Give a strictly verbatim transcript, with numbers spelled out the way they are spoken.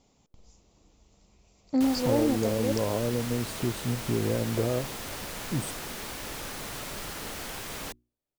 Nasıl olmadı Allah hayır? Allah, hala ne istiyorsun diyor yani daha üst